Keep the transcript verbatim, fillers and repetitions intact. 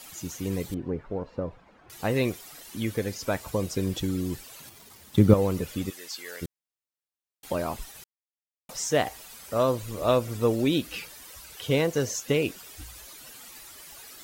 C C and they beat Wake Forest. So I think you could expect Clemson to to go undefeated this year and playoff. Upset of of the week, Kansas State